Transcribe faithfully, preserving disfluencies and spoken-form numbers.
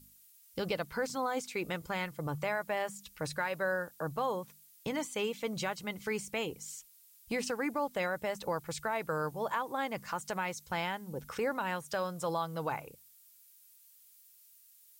You'll get a personalized treatment plan from a therapist, prescriber, or both in a safe and judgment-free space. Your Cerebral therapist or prescriber will outline a customized plan with clear milestones along the way.